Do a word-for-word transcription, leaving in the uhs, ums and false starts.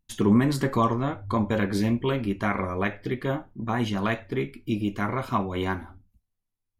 Instruments de corda com per exemple guitarra elèctrica, baix elèctric i guitarra hawaiana.